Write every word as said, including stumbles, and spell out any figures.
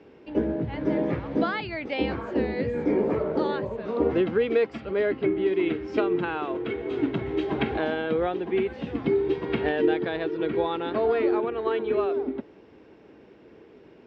And there's fire dancers. Awesome. They've remixed American Beauty somehow. Uh, we're on the beach, and that guy has an iguana. Oh wait, I want to line you up.